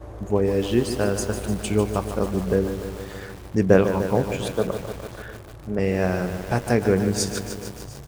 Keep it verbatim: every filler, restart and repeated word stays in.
voyager, ça, ça finit toujours par faire de belles, des belles rencontres jusque-là. Mais euh, Patagonie, c'est